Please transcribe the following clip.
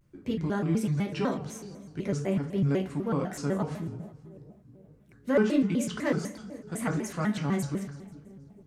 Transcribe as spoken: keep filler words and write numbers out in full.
People are losing their jobs because they have been late for work so often. Virgin East Coast has had its franchise with